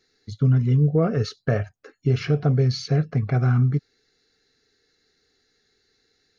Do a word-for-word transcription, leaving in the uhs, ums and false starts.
l'ús d'una llengua es perd, i això també és cert en cada àmbit.